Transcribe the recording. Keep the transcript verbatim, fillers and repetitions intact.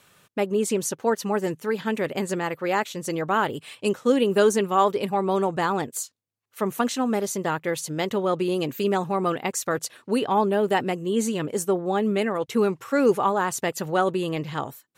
Magnesium supports more than three hundred enzymatic reactions in your body, including those involved in hormonal balance. From functional medicine doctors to mental well-being and female hormone experts, we all know that magnesium is the one mineral to improve all aspects of well-being and health.